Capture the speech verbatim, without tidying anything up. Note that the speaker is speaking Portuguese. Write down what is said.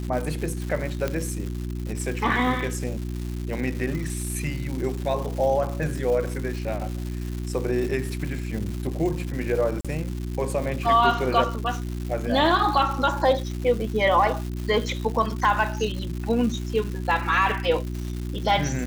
mas especificamente da D C. Esse é tipo de filme que, assim, eu me delicio, eu falo horas e horas se deixar sobre esse tipo de filme. Tu curte filme de heróis assim? Ou somente gosto, cultura gosto, já gosto. Não, gosto bastante de filme de herói. De, tipo, quando tava aquele boom de filmes da Marvel e da D C,